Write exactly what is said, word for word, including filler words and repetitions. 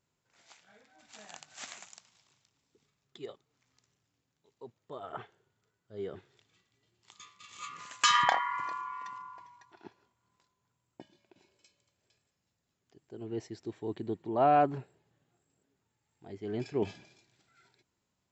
Aqui, ó. Opa. Aí, ó. Tentando ver se estufou aqui do outro lado. Mas ele entrou.